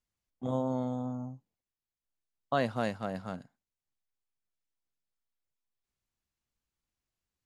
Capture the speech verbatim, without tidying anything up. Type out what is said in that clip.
ああ、はいはいはいはい。